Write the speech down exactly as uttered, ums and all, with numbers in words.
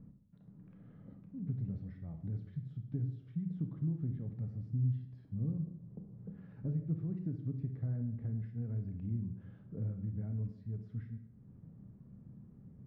Bitte lass ihn schlafen. Der ist viel zu, der ist viel zu knuffig, auf das es nicht. Ne? Also ich befürchte, es wird hier kein, keine Schnellreise geben. Äh, wir werden uns hier zwischen